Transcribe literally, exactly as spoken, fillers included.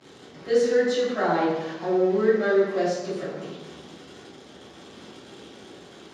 this hurts your pride, I will word my request differently.